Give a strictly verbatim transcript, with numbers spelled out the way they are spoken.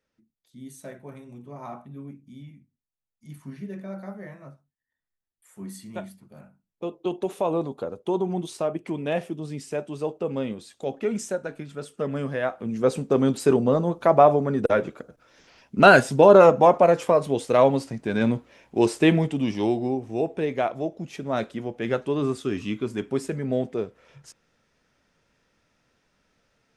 que sai correndo muito rápido e, e fugir daquela caverna. Foi sinistro, cara. Eu, eu tô falando, cara. Todo mundo sabe que o nerf dos insetos é o tamanho. Se qualquer inseto daquele tivesse um tamanho real, tivesse um tamanho do ser humano, acabava a humanidade, cara. Mas bora, bora parar de falar dos meus traumas, tá entendendo? Gostei muito do jogo. Vou pegar, vou continuar aqui, vou pegar todas as suas dicas. Depois você me monta